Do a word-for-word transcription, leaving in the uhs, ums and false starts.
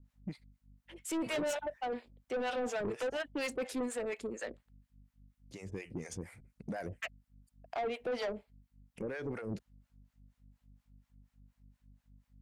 Sí, tienes razón, tienes razón. Entonces tuviste quince de quince. quince de quince. Dale. Ahorita yo. Ahora tu pregunta.